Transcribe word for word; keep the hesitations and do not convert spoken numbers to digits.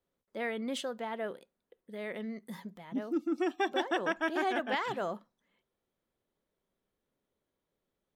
Their initial battle, their in, battle, battle. They had a battle.